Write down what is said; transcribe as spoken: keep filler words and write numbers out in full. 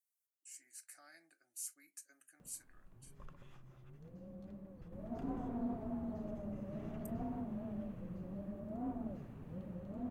She's kind and sweet and considerate.